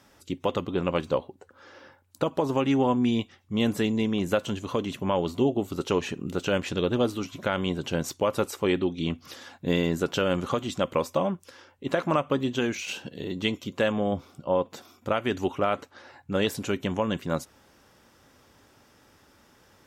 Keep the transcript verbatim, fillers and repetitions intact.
po to, by generować dochód. To pozwoliło mi między innymi zacząć wychodzić pomału z długów, zaczęło się, zacząłem się dogadywać z dłużnikami, zacząłem spłacać swoje długi, yy, zacząłem wychodzić na prosto i tak można powiedzieć, że już yy, dzięki temu od prawie dwóch lat no jestem człowiekiem wolnym finansowo.